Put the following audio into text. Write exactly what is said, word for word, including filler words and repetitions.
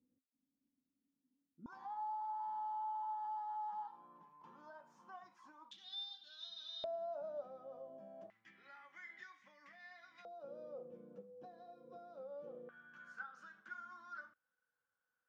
Let's stay together, loving you forever, ever. Sounds like good.